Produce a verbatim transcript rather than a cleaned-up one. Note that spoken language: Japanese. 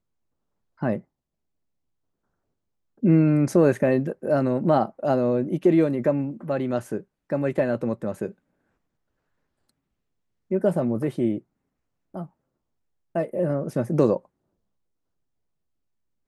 はい。うーん、そうですかね。だあの、まあ、あの、いけるように頑張ります。頑張りたいなと思ってます。ゆかさんもぜひ、あ、はい、あの、すみません。どうぞ。